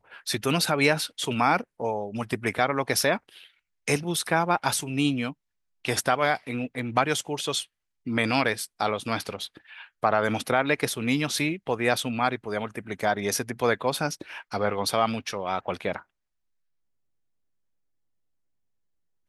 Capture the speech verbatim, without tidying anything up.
Si tú no sabías sumar o multiplicar o lo que sea, él buscaba a su niño que estaba en, en varios cursos menores a los nuestros para demostrarle que su niño sí podía sumar y podía multiplicar y ese tipo de cosas avergonzaba mucho a cualquiera.